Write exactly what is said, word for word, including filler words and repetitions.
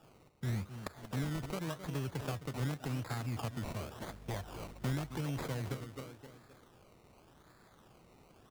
Mm. I mean, it's got a lot to do with the fact that we're not doing carbon copy first. Yeah. We're not doing so